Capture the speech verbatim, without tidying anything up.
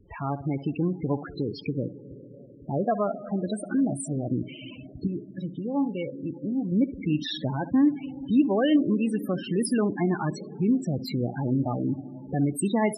hartnäckigem Druck durchgesetzt. Bald aber könnte das anders werden. Die Regierung der E U-Mitgliedstaaten, die wollen in diese Verschlüsselung eine Art Hintertür einbauen, damit Sicherheits